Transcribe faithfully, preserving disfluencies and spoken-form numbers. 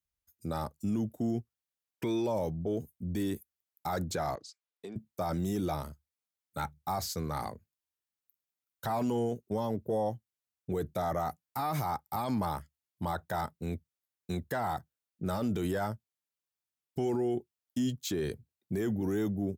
na nnukwu klọbụ dị Ajax, Inter Milan na Arsenal. Kanu Nwankwo nwetara aha ama maka nke a na ndụ ya pụrụ iche n'egwuregwu